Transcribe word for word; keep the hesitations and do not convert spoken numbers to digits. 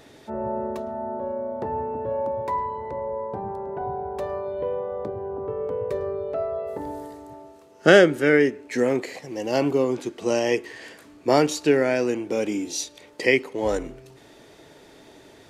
I am very drunk, and then I'm going to play Monster Island Buddies, Take One.